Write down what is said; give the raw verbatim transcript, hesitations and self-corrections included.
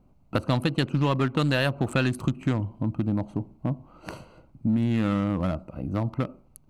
Parce qu'en fait, il y a toujours Ableton derrière pour faire les structures, un peu des morceaux. Hein. Mais euh, voilà, par exemple,